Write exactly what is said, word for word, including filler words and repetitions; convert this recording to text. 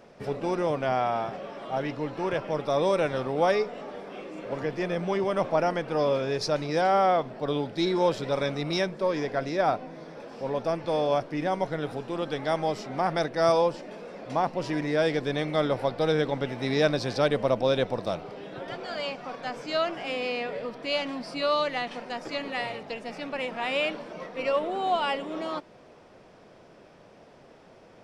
En el futuro una avicultura exportadora en Uruguay, porque tiene muy buenos parámetros de sanidad, productivos, de rendimiento y de calidad. Por lo tanto, aspiramos que en el futuro tengamos más mercados, más posibilidades y que tengan los factores de competitividad necesarios para poder exportar. Hablando de exportación, eh, usted anunció la exportación, la autorización para Israel, pero hubo algunos